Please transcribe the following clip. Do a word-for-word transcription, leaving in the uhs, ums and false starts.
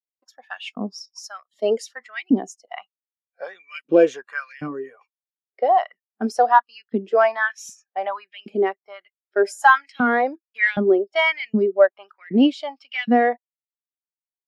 professionals. So thanks for joining us today. Hey, my pleasure, Kelly. How are you? Good. I'm so happy you could join us. I know we've been connected for some time here on LinkedIn, and we've worked in coordination together.